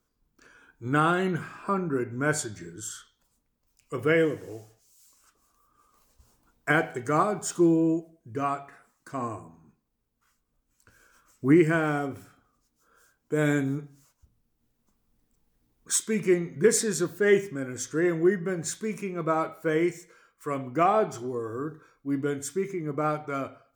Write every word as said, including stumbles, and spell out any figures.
nine hundred messages available at the god school dot com. We have been speaking, this is a faith ministry, and we've been speaking about faith from God's Word. We've been speaking about the